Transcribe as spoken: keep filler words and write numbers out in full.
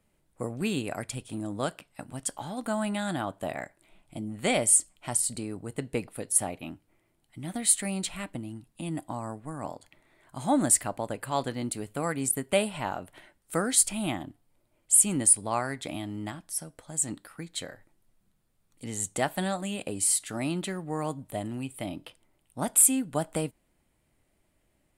where we are taking a look at what's all going on out there. And this has to do with a Bigfoot sighting, another strange happening in our world. A homeless couple that called it into authorities that they have firsthand seen this large and not so pleasant creature. It is definitely a stranger world than we think. Let's see what they've